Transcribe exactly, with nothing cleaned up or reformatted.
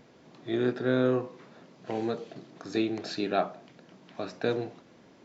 Erythroymycin Syrup Fastum